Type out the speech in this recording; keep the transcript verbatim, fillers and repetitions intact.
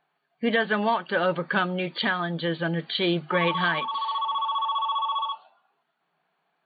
He doesn't want to overcome new challenges and achieve great heights.